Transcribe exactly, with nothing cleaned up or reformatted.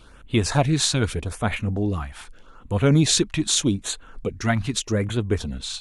He has had his surfeit of fashionable life, not only sipped its sweets, but drank its dregs of bitterness.